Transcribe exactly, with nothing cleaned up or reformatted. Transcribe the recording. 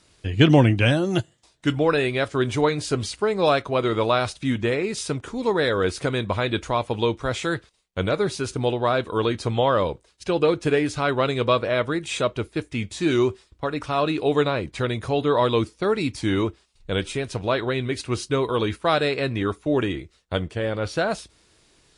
Hey, good morning, Dan. Good morning. After enjoying some spring-like weather the last few days, some cooler air has come in behind a trough of low pressure. Another system will arrive early tomorrow. Still, though, today's high running above average, up to fifty-two. Partly cloudy overnight, turning colder, our low thirty-two. And a chance of light rain mixed with snow early Friday and near forty. I'm K N S S.